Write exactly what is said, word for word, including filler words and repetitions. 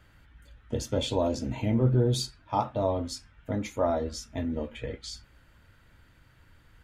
They specialize in hamburgers, hot dogs, French fries, and milkshakes.